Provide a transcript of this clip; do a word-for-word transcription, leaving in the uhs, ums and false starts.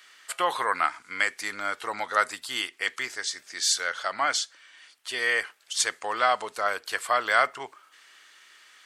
Ταυτόχρονα με την τρομοκρατική επίθεση της Χαμάς και σε πολλά από τα κεφάλαιά του